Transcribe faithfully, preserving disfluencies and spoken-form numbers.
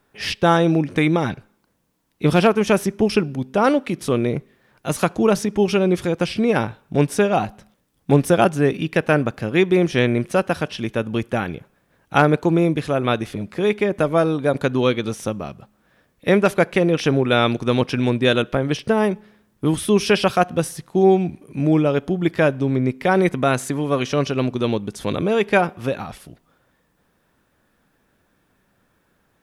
שתיים מול תימן. אם חשבתם שהסיפור של בוטן הוא קיצוני, אז חכו לסיפור של הנבחרת השנייה, מונצרט. מונצרט זה אי קטן בקריבים שנמצא תחת שליטת בריטניה. המקומיים בכלל מעדיפים קריקט, אבל גם כדורגל זה סבבה. הם דווקא כן נרשמו למוקדמות של מונדיאל אלפיים ושתיים, והוסו שש אחת בסיכום מול הרפובליקה הדומיניקנית בסיבוב הראשון של המוקדמות בצפון אמריקה, ועפו.